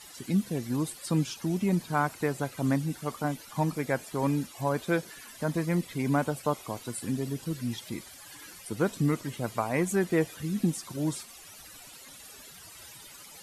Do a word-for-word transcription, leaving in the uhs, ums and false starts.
zu Interviews zum Studientag der Sakramentenkongregation heute unter dem Thema Das Wort Gottes in der Liturgie steht. So wird möglicherweise der Friedensgruß